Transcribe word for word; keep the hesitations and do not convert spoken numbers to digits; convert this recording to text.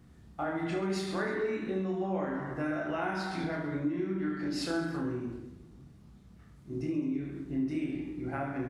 I rejoice greatly in the Lord that at last you have renewed your concern for me. Indeed, you, indeed, you have been